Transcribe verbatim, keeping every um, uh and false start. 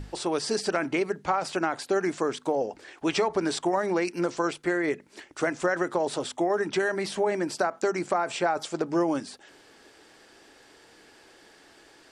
Also assisted on David Pasternak's thirty-first goal, which opened the scoring late in the first period. Trent Frederick also scored, and Jeremy Swayman stopped thirty-five shots for the Bruins.